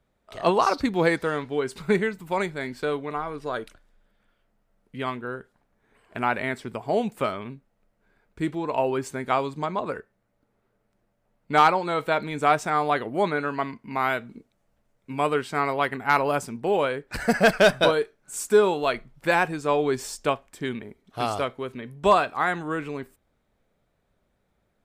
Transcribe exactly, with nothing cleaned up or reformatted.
guest. A lot of people hate their own voice, but here's the funny thing. So when I was like younger and I'd answer the home phone, people would always think I was my mother. Now, I don't know if that means I sound like a woman or my my mother sounded like an adolescent boy, but still, like, that has always stuck to me and huh. stuck with me. But I am originally